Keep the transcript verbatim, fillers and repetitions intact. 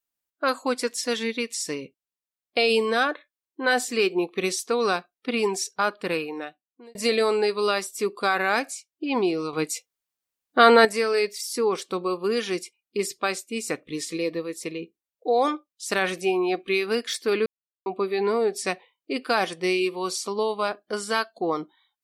охотятся жрецы. Эйнар – наследник престола, принц Атрейна, наделенный властью карать и миловать. Она делает все, чтобы выжить и спастись от преследователей. Он с рождения привык, что люди ему повинуются, и каждое его слово – закон,